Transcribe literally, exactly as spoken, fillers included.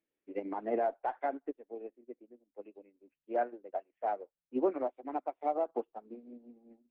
y de manera tajante se puede decir que tienen un polígono industrial legalizado. Y bueno, la semana pasada pues también